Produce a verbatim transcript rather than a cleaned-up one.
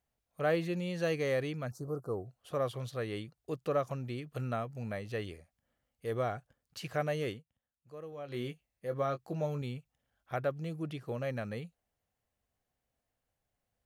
रायजोनि जायगायारि मानसिफोरखौ सरासनस्रायै उत्तराखंडी होनना बुंनाय जायो एबा थिखानायै गढ़वाली एबा कुमाऊनी, हादाबनि गुदिखौ नायनानै।